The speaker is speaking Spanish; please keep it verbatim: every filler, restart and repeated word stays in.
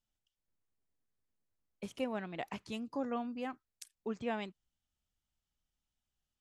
Es que, bueno, mira, aquí en Colombia, últimamente,